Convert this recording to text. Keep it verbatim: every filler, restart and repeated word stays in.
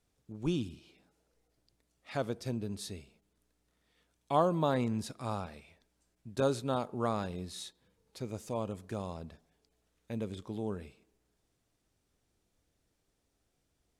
We have a tendency. Our mind's eye does not rise to the thought of God and of His glory.